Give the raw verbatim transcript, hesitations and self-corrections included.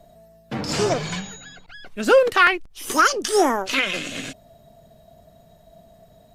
Gesundheit. Thank you.